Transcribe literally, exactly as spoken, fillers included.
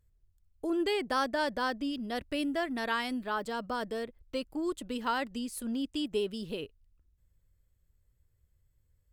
उं'दे दादा दादी नरपेंद्र नारायण राजा ब्हादर ते कूच बिहार दी सुनीति देवी हे।